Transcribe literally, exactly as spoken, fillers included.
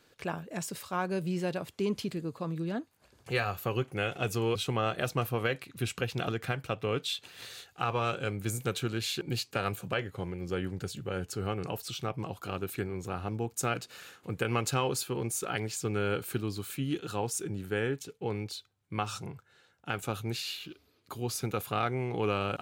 Klar, erste Frage, wie seid ihr auf den Titel gekommen, Julian? Ja, verrückt, ne? Also schon mal erstmal vorweg, wir sprechen alle kein Plattdeutsch, aber ähm, wir sind natürlich nicht daran vorbeigekommen, in unserer Jugend das überall zu hören und aufzuschnappen, auch gerade viel in unserer Hamburg-Zeit. Und Denn Man Tau ist für uns eigentlich so eine Philosophie, raus in die Welt und machen. Einfach nicht groß hinterfragen oder